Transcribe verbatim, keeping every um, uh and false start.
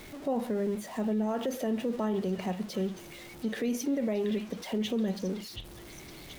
Porphyrins have a larger central binding cavity, increasing the range of potential metals.